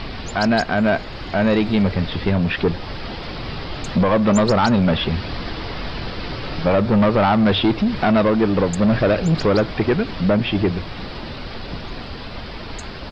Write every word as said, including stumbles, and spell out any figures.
انا انا انا رجلي ما كانش فيها مشكله بغض النظر عن المشي، بغض النظر عن مشيتي. انا راجل ربنا خلقني اتولدت كده بمشي كده.